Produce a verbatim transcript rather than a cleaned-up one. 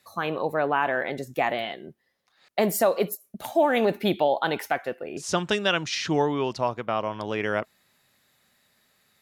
climb over a ladder and just get in. And so it's pouring with people unexpectedly. Something that I'm sure we will talk about on a later episode.